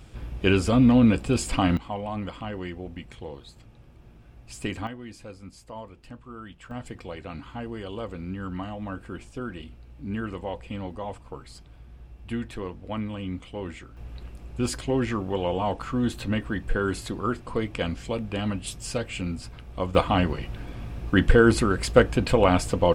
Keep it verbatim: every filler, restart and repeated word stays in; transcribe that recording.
It is unknown at this time how long the highway will be closed. State Highways has installed a temporary traffic light on Highway eleven near mile marker thirty near the Volcano Golf Course due to a one-lane closure. This closure will allow crews to make repairs to earthquake and flood damaged sections of the highway. Repairs are expected to last about